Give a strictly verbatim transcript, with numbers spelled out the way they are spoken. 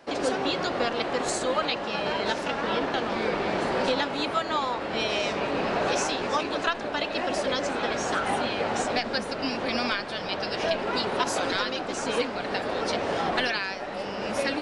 È colpito per le persone che la frequentano, che la vivono e, e sì, ho incontrato parecchi personaggi interessanti. Sì. Beh, questo comunque in omaggio al metodo scientifico. Assolutamente, no? Sì. Portavoce. Allora,